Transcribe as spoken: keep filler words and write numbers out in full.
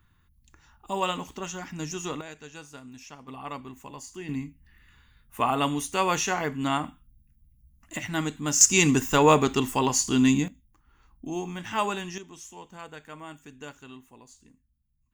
أولا أخت رشا، إحنا جزء لا يتجزأ من الشعب العربي الفلسطيني، فعلى مستوى شعبنا إحنا متمسكين بالثوابت الفلسطينية ومنحاول نجيب الصوت هذا كمان في الداخل الفلسطيني.